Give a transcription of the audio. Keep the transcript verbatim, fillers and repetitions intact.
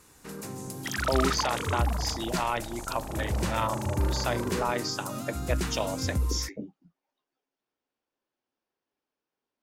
奧薩達是阿爾及利亞姆西拉省的一座城市。